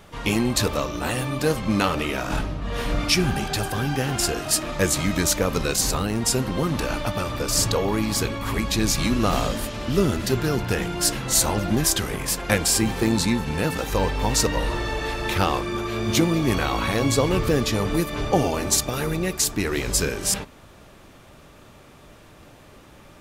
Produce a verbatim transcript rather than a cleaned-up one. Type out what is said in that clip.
Into the land of Narnia. Journey to find answers as you discover the science and wonder about the stories and creatures you love. Learn to build things, solve mysteries, and see things you've never thought possible. Come, join in our hands-on adventure with awe-inspiring experiences.